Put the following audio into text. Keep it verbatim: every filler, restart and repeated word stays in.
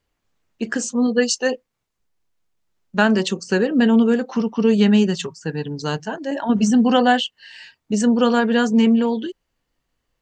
Bir kısmını da işte ben de çok severim. Ben onu böyle kuru kuru yemeyi de çok severim zaten de. Ama bizim buralar bizim buralar biraz nemli olduğu